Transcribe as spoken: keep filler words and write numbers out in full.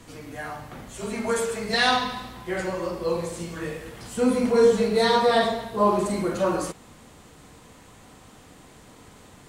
Pushing down. As soon as he pushes him down, here's what Logan's secret is. As soon as he pushes him down, guys, Logan's secret turns his